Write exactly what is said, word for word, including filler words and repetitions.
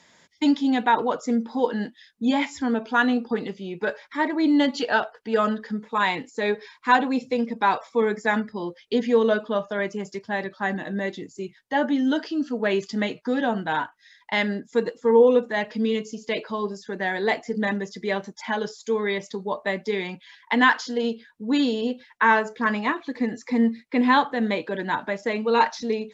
thinking about what's important, yes, from a planning point of view, but how do we nudge it up beyond compliance? So how do we think about, for example, if your local authority has declared a climate emergency, they'll be looking for ways to make good on that. Um, for, the, for all of their community stakeholders, for their elected members to be able to tell a story as to what they're doing. And actually, we as planning applicants can, can help them make good on that by saying, well, actually,